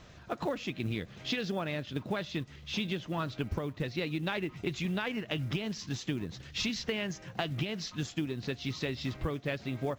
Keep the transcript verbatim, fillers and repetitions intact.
Of course she can hear. She doesn't want to answer the question. She just wants to protest. Yeah, United. It's United against the students. She stands against the students that she says she's protesting for.